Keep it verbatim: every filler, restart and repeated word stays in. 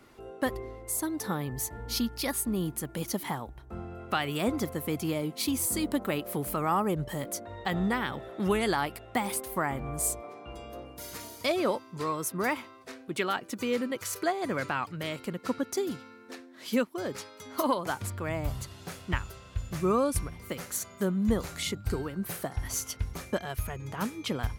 But sometimes she just needs a bit of help. By the end of the video, she's super grateful for our input, and now we're like best friends. Hey up, Rosemary. Would you like to be in an explainer about making a cup of tea? You would? Oh, that's great. Now, Rosemary thinks the milk should go in first, but her friend Angela